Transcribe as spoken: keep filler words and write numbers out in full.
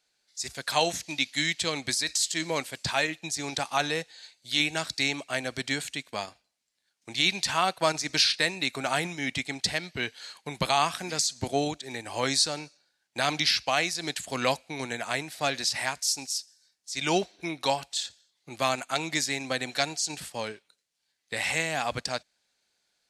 Sie verkauften die Güter und Besitztümer und verteilten sie unter alle, je nachdem einer bedürftig war. Und jeden Tag waren sie beständig und einmütig im Tempel und brachen das Brot in den Häusern, nahmen die Speise mit Frohlocken und den Einfall des Herzens. Sie lobten Gott und waren angesehen bei dem ganzen Volk. Der Herr aber tat